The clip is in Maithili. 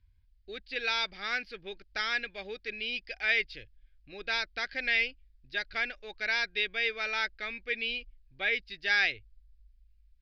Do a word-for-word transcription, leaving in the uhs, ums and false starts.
उच्च लाभांश भुगतान बहुत नीक अछि, मुदा तखनहि जखन ओकरा देबयवला कम्पनी बचि जाय।